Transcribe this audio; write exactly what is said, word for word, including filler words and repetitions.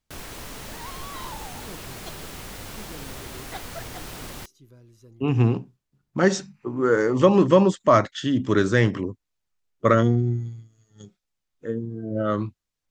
Uhum. Mas eh, vamos, vamos partir, por exemplo, para